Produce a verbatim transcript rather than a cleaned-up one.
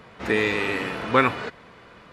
Este, bueno,